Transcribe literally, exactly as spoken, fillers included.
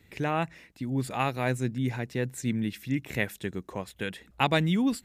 Klar, die U S A-Reise, die hat ja ziemlich viel Kräfte gekostet. Aber News,